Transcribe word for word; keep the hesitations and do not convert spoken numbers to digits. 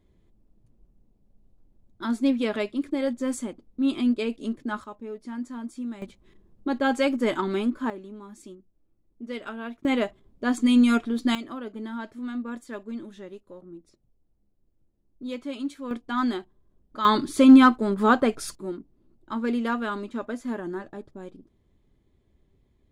Ազնիվ եղեք ինքներդ ձեզ հետ, մի ընկեք ինքնախաբեության ցանցի մեջ, մտածեք ձեր ամեն քայլի մասին։ Ձեր արարքները տասնիններորդ լուսնային օրը գնահատվում են բարձրագույն ուժերի կողմից։ Եթե ինչ-որ տանը կամ սենյակում վատ եք զգում, ավելի լավ է անմիջապես հեռանալ այդ վայրից։